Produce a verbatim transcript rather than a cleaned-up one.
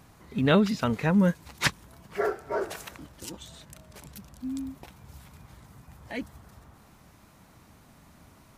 He knows it's on camera. He does. Hey.